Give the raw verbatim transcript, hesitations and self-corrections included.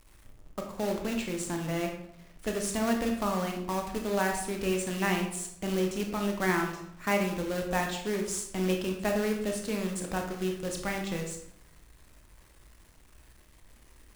a cold, wintry Sunday, for the snow had been falling all through the last three days and nights, and lay deep on the ground, hiding the low thatched roofs and making feathery festoons about the leafless branches.